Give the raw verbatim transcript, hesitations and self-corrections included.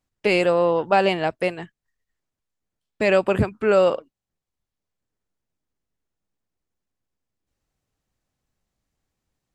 pero valen la pena. Pero, por ejemplo,